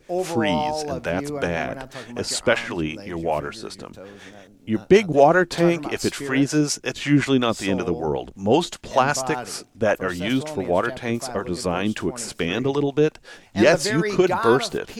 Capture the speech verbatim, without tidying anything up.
freeze, and that's bad, especially your water system. Your big water tank, if it freezes, it's usually not the end of the world. Most plastics that are used for water tanks are designed to expand a little bit. Yes, you could burst it,